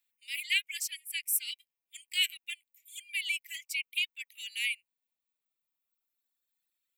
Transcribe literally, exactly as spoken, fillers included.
महिला प्रशंसक सब हुनका अपन खून में लिखल चिट्ठी पठौलनि।